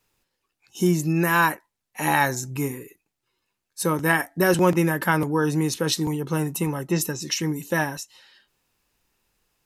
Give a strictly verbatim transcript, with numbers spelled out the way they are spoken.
he's not as good. So that that's one thing that kind of worries me, especially when you're playing a team like this that's extremely fast.